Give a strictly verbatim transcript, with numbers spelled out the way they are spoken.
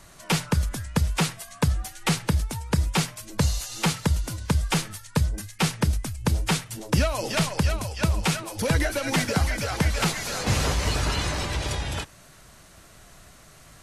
Yo, yo, yo, yo, yo. Where you get them with ya?